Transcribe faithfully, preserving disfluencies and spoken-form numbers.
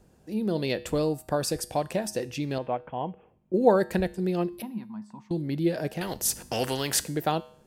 email me at twelve parsecs podcast at gmail dot com or connect with me on any of my social media accounts. All the links can be found